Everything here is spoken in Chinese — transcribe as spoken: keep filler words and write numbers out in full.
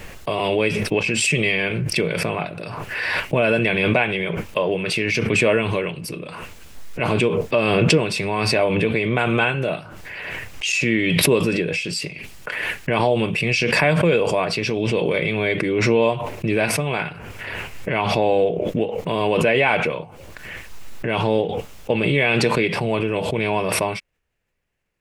呃，我我是去年九月份来的，未来的两年半里面，呃，我们其实是不需要任何融资的。然后就呃这种情况下，我们就可以慢慢的去做自己的事情。然后我们平时开会的话，其实无所谓，因为比如说你在芬兰，然后我呃我在亚洲，然后我们依然就可以通过这种互联网的方式。